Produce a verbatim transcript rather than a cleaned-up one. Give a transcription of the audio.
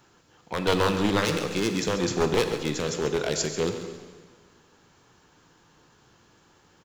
On the laundry line, okay, this one is folded. Okay, this one is folded. I circle.